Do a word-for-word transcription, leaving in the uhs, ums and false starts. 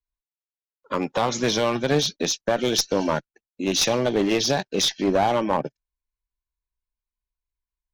Amb tals desordres es perd l'estómac, i això en la vellesa és cridar a la mort.